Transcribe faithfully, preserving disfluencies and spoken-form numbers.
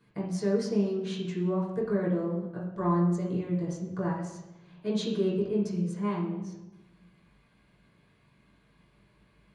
And so saying, she drew off the girdle of bronze and iridescent glass, and she gave it into his hands.